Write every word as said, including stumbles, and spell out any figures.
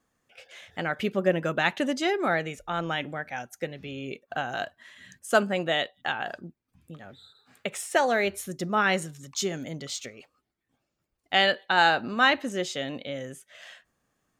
And are people going to go back to the gym, or are these online workouts going to be uh, something that, uh, you know, accelerates the demise of the gym industry? And uh, my position is